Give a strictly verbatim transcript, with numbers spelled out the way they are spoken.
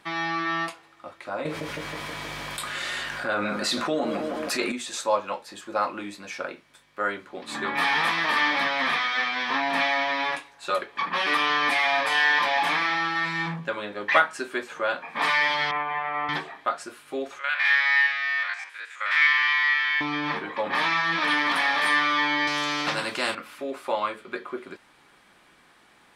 Okay. Um, it's important to get used to sliding octaves without losing the shape. Very important skill. So, then we're going to go back to the fifth fret, back to the fourth fret, back to the fifth fret, and then again four five, a bit quicker.